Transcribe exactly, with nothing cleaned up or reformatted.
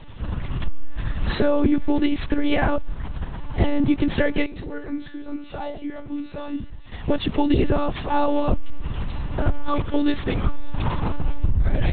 So you pull these three out, and you can start getting to work on the screws on the side here on Blue's side. Once you pull these off, I'll, uh, I'll pull this thing off.